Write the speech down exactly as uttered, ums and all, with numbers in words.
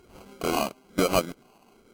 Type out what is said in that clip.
Uh, you'll have